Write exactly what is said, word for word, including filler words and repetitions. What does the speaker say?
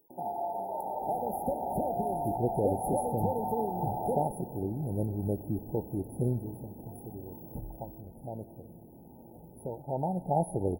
You look at a system classically, and then you make the appropriate changes and consider it quantum mechanically. So harmonic oscillators